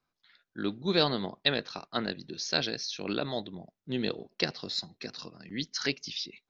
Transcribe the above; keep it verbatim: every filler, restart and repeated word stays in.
Le Gouvernement émettra un avis de sagesse sur l'amendement numéro quatre cent quatre-vingt-huit rectifié.